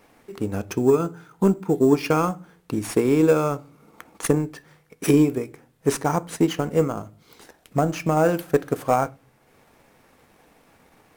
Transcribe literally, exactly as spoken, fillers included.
die Natur und Purusha, die Seele, sind ewig. Es gab sie schon immer. Manchmal wird gefragt,